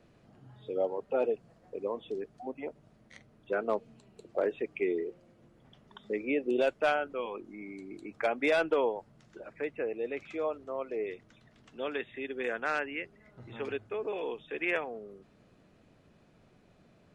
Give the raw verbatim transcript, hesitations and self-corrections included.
se va a votar el, el once de junio, ya no me parece que seguir dilatando y, y cambiando la fecha de la elección no le no le sirve a nadie. Uh-huh. Y sobre todo sería un